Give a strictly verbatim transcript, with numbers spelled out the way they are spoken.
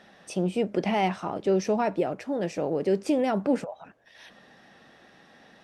情绪不太好，就说话比较冲的时候，我就尽量不说话。